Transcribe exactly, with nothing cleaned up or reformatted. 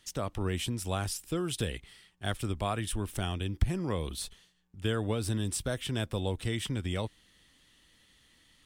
operations last Thursday after the bodies were found in Penrose. There was an inspection at the location of the El